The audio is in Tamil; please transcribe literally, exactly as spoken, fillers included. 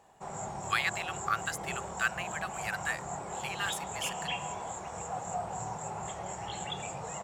வயதிலும் அந்தஸ்திலும் தன்னை விட உயர்ந்த லீலா சிட்னிஸுக்கு